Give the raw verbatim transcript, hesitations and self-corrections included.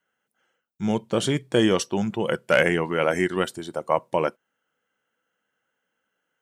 Mutta sitten jos tuntuu, että ei ole vielä hirveästi sitä kappaletta,